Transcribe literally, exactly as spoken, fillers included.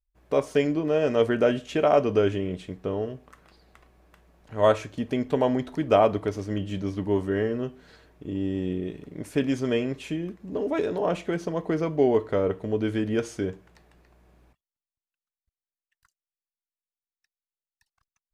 tá sendo, né, na verdade, tirado da gente. Então, eu acho que tem que tomar muito cuidado com essas medidas do governo e, infelizmente, não vai, eu não acho que vai ser uma coisa boa, cara, como deveria ser.